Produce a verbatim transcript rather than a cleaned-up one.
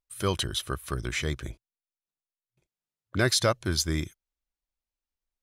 filters for further shaping. Next up is the